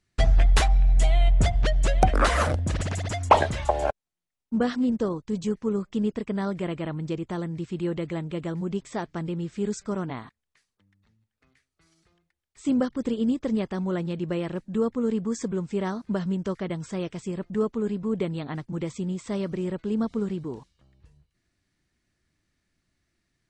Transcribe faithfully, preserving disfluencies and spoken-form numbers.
Mbah Minto, tujuh puluh, kini terkenal gara-gara menjadi talent di video dagelan gagal mudik saat pandemi virus corona. Si Mbah Putri ini ternyata mulanya dibayar rep dua puluh ribu sebelum viral. Mbah Minto, kadang saya kasih rep dua puluh ribu dan yang anak muda sini saya beri rep lima puluh ribu.